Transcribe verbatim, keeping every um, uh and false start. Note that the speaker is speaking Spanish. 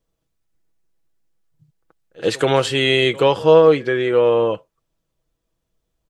Es como si cojo y te digo,